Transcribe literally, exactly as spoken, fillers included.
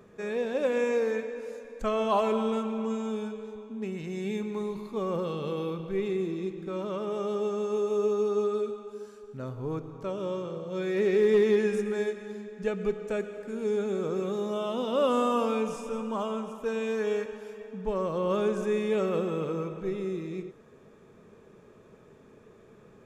तालम नीम ख्वाबी का न होता इज़्न जब तक आसमां से बाज़ियाबी